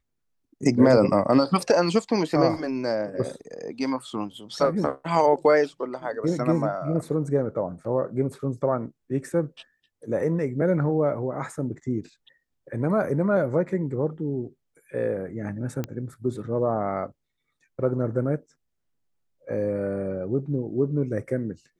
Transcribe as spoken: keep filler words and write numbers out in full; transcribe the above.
اجمالا، اه انا شفت انا شفت موسمين اه من بص، جيم اوف ثرونز، لا بصراحه هو كويس كل حاجه، بس انا جيم ما. اوف ثرونز جامد طبعا، فهو جيم اوف ثرونز طبعا بيكسب، لان اجمالا هو هو احسن بكتير. انما انما فايكنج برضو، آه يعني مثلا تقريبا في الجزء الرابع راجنر ده مات، آه وابنه وابنه اللي هيكمل.